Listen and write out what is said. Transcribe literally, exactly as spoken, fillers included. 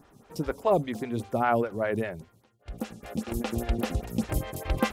to the club, you can just dial it right in.